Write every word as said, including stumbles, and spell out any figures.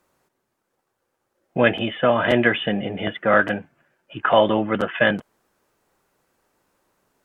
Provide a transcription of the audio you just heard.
When he saw Henderson in his garden, he called over the fence.